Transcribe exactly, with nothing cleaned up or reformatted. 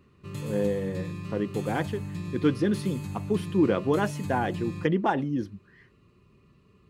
é, Tadej Pogačar. Eu estou dizendo, sim, a postura, a voracidade, o canibalismo.